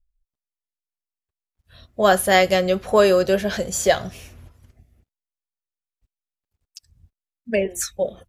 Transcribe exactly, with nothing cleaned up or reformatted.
哇塞，感觉泼油就是很香。没错，